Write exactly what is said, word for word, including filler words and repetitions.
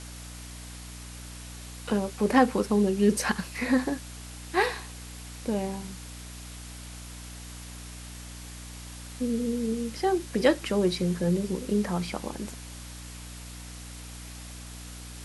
呃，不太普通的日常。对啊，嗯，像比较久以前，可能就什么樱桃小丸子。